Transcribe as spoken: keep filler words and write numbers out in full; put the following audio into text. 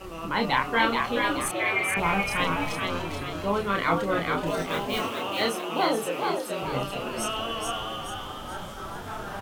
My background, my background is a lot of time, time, time going on outdoor and outdoor with my family, as well as